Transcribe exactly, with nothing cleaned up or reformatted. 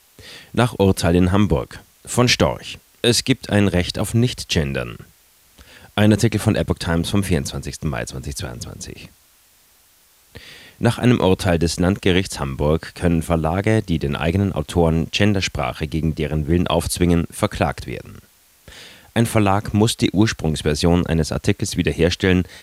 Nach Urteil in Hamburg von Storch. Es gibt ein Recht auf Nicht-Gendern. Ein Artikel von Epoch Times vom vierundzwanzigsten Mai zweitausendzweiundzwanzig. Nach einem Urteil des Landgerichts Hamburg können Verlage, die den eigenen Autoren Gendersprache gegen deren Willen aufzwingen, verklagt werden. Ein Verlag muss die Ursprungsversion eines Artikels wiederherstellen,